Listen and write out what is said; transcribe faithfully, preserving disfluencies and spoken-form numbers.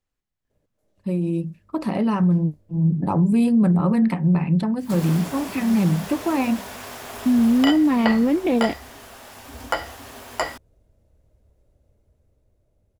Thì có thể là mình động viên, mình ở bên cạnh bạn trong cái thời điểm khó khăn này một chút đó em. Ừ, nhưng mà vấn đề là